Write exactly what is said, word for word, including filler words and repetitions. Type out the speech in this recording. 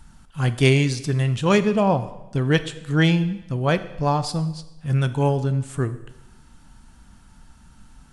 I gazed and enjoyed it all, the rich green, the white blossoms, and the golden fruit.